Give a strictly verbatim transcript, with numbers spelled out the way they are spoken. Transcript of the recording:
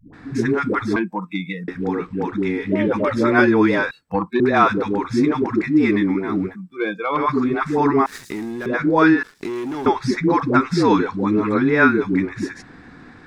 central personal porque, por, porque en lo personal voy a por plato, por, sino porque tienen una, una estructura de trabajo y una forma en la, la cual eh, no se cortan solos, cuando en realidad lo que necesitan